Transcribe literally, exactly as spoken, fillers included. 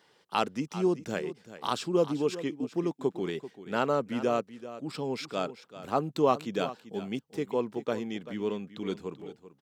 আর দ্বিতীয় অধ্যায়ে আশুরা দিবসকে উপলক্ষ করে নানা বিদাত, কুসংস্কার, ভ্রান্ত আকীদা ও মিথ্যে কল্পকাহিনীর বিবরণ তুলে ধরব।